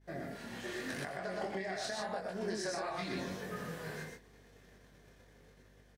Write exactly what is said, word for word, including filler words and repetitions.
عندكم يا شعب تونس العظيم